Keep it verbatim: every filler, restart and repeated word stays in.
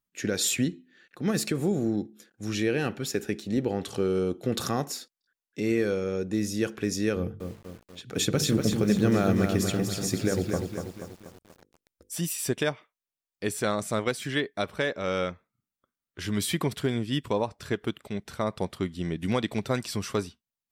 tu la suis. Comment est-ce que vous, vous, vous gérez un peu cet équilibre entre euh, contraintes et euh, désir, plaisir? Je sais pas, je sais pas si vous comprenez bien ma, ma question, si c'est clair ou pas. Si, si, c'est clair. Et c'est un, c'est un vrai sujet. Après, euh, je me suis construit une vie pour avoir très peu de contraintes, entre guillemets. Du moins, des contraintes qui sont choisies.